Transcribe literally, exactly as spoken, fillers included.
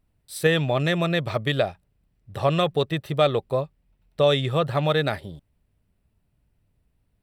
ସେ ମନେ ମନେ ଭାବିଲା, ଧନ ପୋତିଥିବା ଲୋକ, ତ ଇହଧାମରେ ନାହିଁ ।